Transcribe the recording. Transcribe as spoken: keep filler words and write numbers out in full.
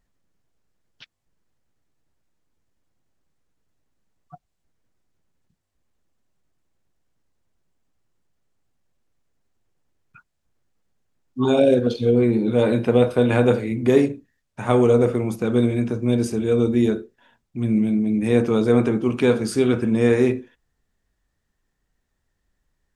لا يا بشوي، لا انت بقى تخلي هدفك الجاي، تحول هدفك المستقبلي من ان انت تمارس الرياضه ديت، من من من هي تبقى زي ما انت بتقول كده في صيغه ان هي ايه.